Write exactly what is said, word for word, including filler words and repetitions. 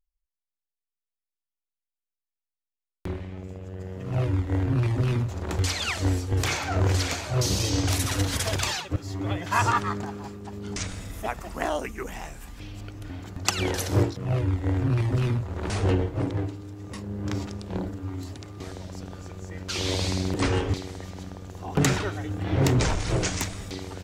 What well you have. Oh,